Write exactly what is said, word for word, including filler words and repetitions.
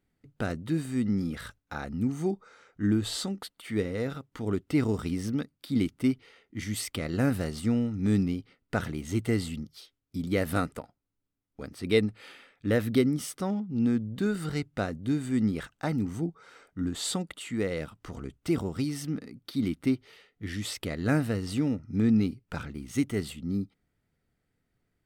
pas devenir à nouveau le sanctuaire pour le terrorisme qu'il était jusqu'à l'invasion menée par les États-Unis, il y a vingt ans. Once again, l'Afghanistan ne devrait pas devenir à nouveau le sanctuaire pour le terrorisme qu'il était jusqu'à l'invasion menée par les États-Unis